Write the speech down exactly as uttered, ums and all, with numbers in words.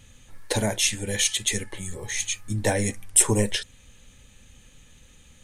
"Traci wreszcie cierpliwość i daje córeczce."